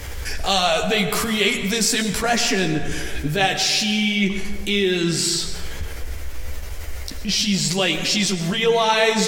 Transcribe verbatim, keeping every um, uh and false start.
Uh, they create this impression that she is, she's like, she's realized